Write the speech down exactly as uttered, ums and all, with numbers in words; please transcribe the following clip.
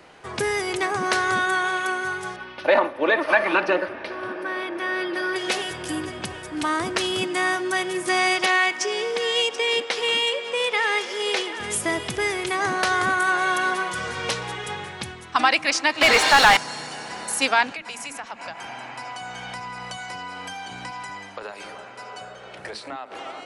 अरे हम बोले ना कि लग जाएगा। मना लो लेकिन माने ना मंजरा जी, देखे तेरा ही सपना। हमारी कृष्णा के लिए रिश्ता लाए सिवान के डीसी साहब का। बधाई हो कृष्णा।